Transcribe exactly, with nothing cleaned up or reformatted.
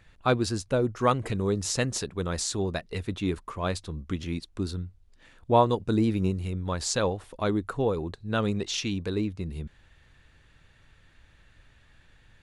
I was as though drunken or insensate when I saw that effigy of Christ on Brigitte's bosom. While not believing in him myself, I recoiled, knowing that she believed in him.